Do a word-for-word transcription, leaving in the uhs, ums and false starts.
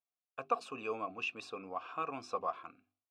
الطقس اليوم مشمس وحار صباحا.